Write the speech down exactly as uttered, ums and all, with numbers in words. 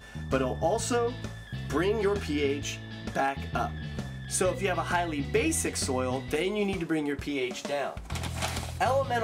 but it'll also bring your pH back up. So if you have a highly basic soil, then you need to bring your pH down. Elemental